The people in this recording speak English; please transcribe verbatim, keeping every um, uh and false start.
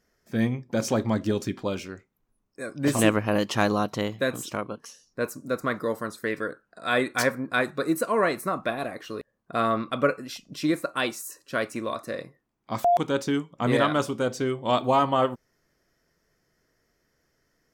thing. That's like my guilty pleasure. Yeah, this, I've never had a chai latte that's, from Starbucks. That's that's my girlfriend's favorite. I I have I but it's all right. It's not bad actually. Um, but she, she gets the iced chai tea latte. I f- with that too. I mean, yeah. I mess with that too. Why, why am I?